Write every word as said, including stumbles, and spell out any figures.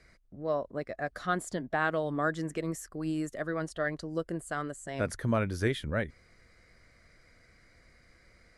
well, like a constant battle, margins getting squeezed, everyone's starting to look and sound the same. That's commoditization, right?